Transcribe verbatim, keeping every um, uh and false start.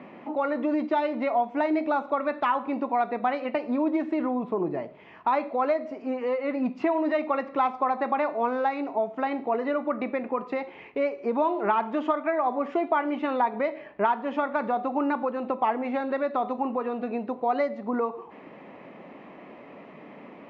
College যদি চাই যে অফলাইনে ক্লাস করবে তাও কিন্তু করাতে পারে, এটা ইউজিসি রুলস অনুযায়ী। আর কলেজ এর ইচ্ছে অনুযায়ী কলেজ ক্লাস করাতে পারে, অনলাইন অফলাইন কলেজের উপর ডিপেন্ড করছে। এবং রাজ্য সরকারের অবশ্যই পারমিশন লাগবে, রাজ্য সরকার যতক্ষণ না পর্যন্ত পারমিশন দেবে ততক্ষণ পর্যন্ত কিন্তু কলেজগুলো